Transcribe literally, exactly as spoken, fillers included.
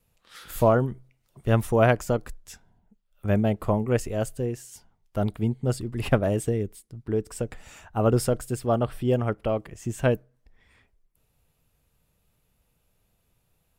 Vor allem, wir haben vorher gesagt, wenn man in Congress Erster ist, dann gewinnt man es üblicherweise, jetzt blöd gesagt. Aber du sagst, es war noch viereinhalb Tage. Es ist halt